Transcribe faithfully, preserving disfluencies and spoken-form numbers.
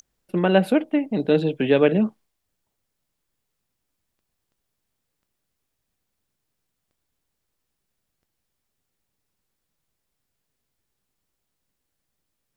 mala suerte, entonces pues ya valió.